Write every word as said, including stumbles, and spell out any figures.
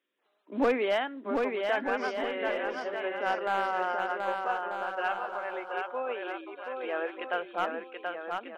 Muy bien, pues muy bien, muy bien. Empezar la, la, la, la, la trama con el equipo y, y, y a ver qué tal sale, a ver qué tal sale.